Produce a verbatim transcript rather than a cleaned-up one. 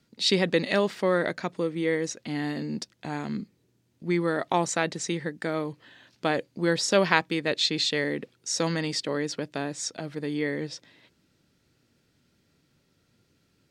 She had been ill for a couple of years, and um, we were all sad to see her go. But we're so happy that she shared so many stories with us over the years.